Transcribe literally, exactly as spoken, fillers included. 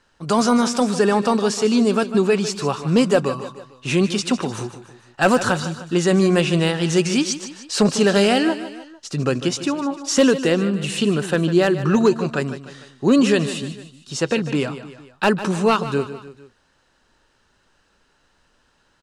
Dans un instant, vous allez entendre Céline et votre nouvelle histoire. Mais d'abord, j'ai une question pour vous. À votre avis, les amis imaginaires, ils existent? Sont-ils réels? C'est une bonne question, non? C'est le thème du film familial Blue et compagnie, où une jeune fille, qui s'appelle Béa, a le pouvoir de...